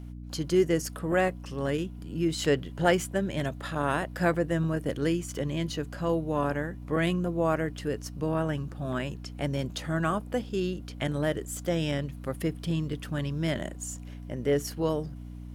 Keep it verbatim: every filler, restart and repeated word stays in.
To do this correctly, you should place them in a pot, cover them with at least an inch of cold water, bring the water to its boiling point, and then turn off the heat and let it stand for fifteen to twenty minutes. And this will